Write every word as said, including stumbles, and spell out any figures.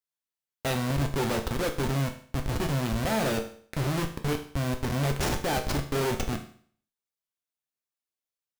and move forward correctly, then it doesn't really matter because you take the, the next step to go to